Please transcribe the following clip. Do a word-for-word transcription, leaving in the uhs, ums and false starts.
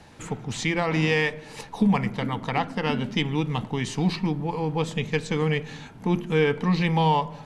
Fokusirali je humanitarnog karaktera da tim ljudima koji su ušli u Bosnu i Hercegovinu pružimo